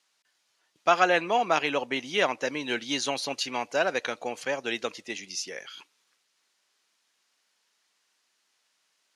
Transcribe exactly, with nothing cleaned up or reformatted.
Parallèlement, Marie-Laure Bellier a entamé une liaison sentimentale avec un confrère de l'Identité judiciaire.